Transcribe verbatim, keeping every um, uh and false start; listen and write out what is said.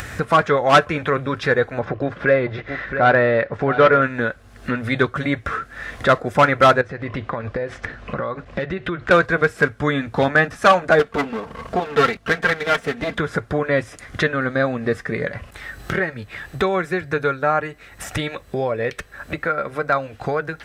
să faci o, o altă introducere, cum a făcut Fledge, care a fost doar în, în videoclip, cea cu Funny Brothers Editing Contest, mă rog. Editul tău trebuie să-l pui în coment sau îmi dai pumnul, cum dori. Când terminați editul să puneți channelul meu în descriere. Premii, douăzeci de dolari Steam Wallet, adică vă dau un cod